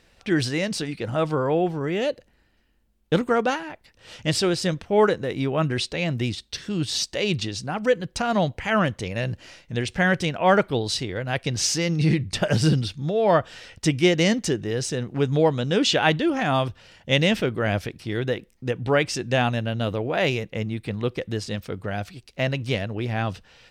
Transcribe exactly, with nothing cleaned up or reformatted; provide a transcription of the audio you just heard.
in so you can hover over it, it'll grow back. And so it's important that you understand these two stages. And I've written a ton on parenting, and, and there's parenting articles here, and I can send you dozens more to get into this and with more minutia. I do have an infographic here that, that breaks it down in another way, and, and you can look at this infographic. And again, we have